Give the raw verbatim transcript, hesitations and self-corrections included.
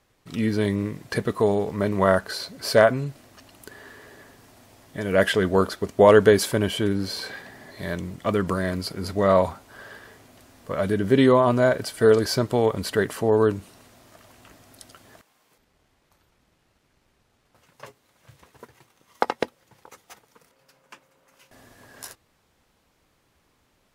using typical Minwax satin, and it actually works with water-based finishes and other brands as well. But I did a video on that. It's fairly simple and straightforward.